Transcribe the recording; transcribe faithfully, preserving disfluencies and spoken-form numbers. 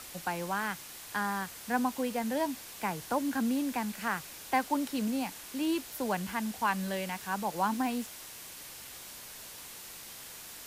ไปว่าอ่าเรามาคุยกันเรื่องไก่ต้มขมิ้นกันค่ะแต่คุณขิมเนี่ยรีบสวนทันควันเลยนะคะบอกว่าไม่